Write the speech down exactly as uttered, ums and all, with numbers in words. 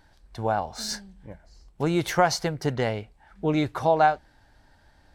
dwells. Mm. Yes. Will you trust Him today? Will you call out